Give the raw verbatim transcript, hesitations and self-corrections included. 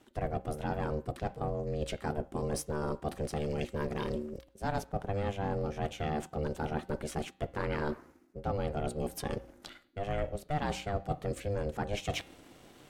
którego pozdrawiam, podklepał mi ciekawy pomysł na podkręcenie moich nagrań. Zaraz po premierze możecie w komentarzach napisać pytania do mojego rozmówcy. Jeżeli uzbiera się pod tym filmem dwadzieścia